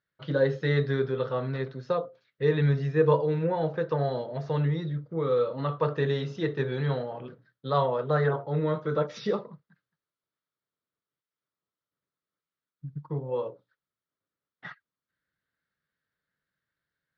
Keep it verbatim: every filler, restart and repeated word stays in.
qu'il a essayé de de le ramener tout ça et elle me disait: «Bah, au moins en fait on on s'ennuie du coup, heu, on n'a pas de télé ici et tu es venu on là on là il y a au moins un peu d'action». Du coup voilà.